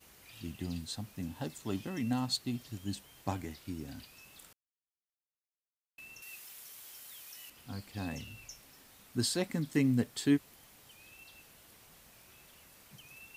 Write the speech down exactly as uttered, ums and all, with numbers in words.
be doing something hopefully very nasty to this bugger here. Okay, the second thing that two